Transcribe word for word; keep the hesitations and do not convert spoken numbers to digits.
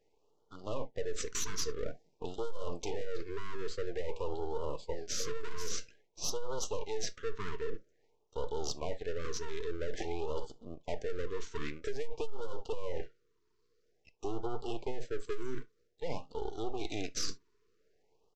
No. But it's expensive, yeah. No, because ninety percent of that comes in uh, from service. Service that is provided, that is marketed as a luxury of at their level three. Because anything like uh, Uber people for food, yeah, Uber Eats.